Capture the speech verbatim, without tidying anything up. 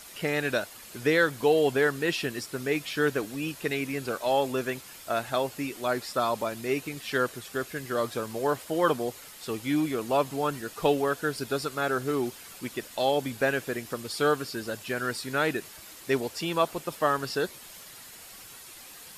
Canada. Their goal, their mission is to make sure that we Canadians are all living a healthy lifestyle by making sure prescription drugs are more affordable so you, your loved one, your co-workers, it doesn't matter who, we can all be benefiting from the services at Generous United. They will team up with the pharmacist